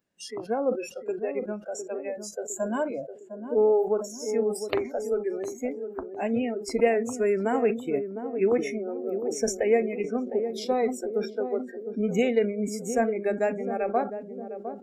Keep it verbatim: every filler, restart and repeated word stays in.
жалобы, что когда ребенка оставляют в стационаре, то вот в силу своих особенностей они теряют свои навыки, и очень состояние ребенка ухудшается, то, что вот неделями, месяцами, годами нарабатывают.